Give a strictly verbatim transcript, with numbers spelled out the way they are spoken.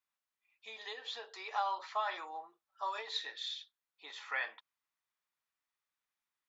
He lives at the Al Fayoum oasis, his friend.